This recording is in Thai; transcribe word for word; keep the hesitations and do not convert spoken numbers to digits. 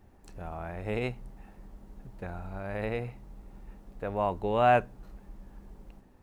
จอยจอยจะบอกกูว่า